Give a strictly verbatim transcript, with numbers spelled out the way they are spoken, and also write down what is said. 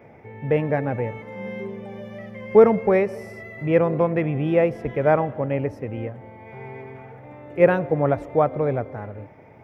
vengan a ver. Fueron pues, vieron dónde vivía y se quedaron con él ese día. Eran como las cuatro de la tarde.